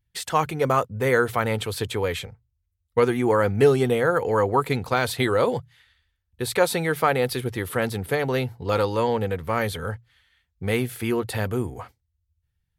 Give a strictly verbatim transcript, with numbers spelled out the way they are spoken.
talking about their financial situation. Whether you are a millionaire or a working-class hero, discussing your finances with your friends and family, let alone an advisor, may feel taboo.